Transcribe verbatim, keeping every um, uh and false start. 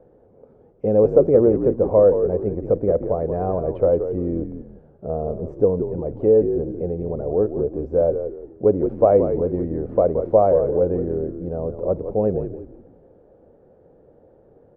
And it was something I really took to heart, and I think it's something I apply now, and I try to um, instill in, in my kids and, and anyone I work with, is that whether you're fighting, whether you're fighting a fire, whether you're, you know, on deployment,